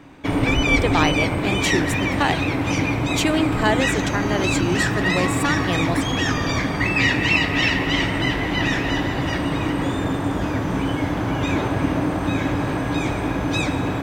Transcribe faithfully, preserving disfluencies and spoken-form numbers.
Divide it and choose the cud. Chewing cud is a term that is used for the way some animals eat.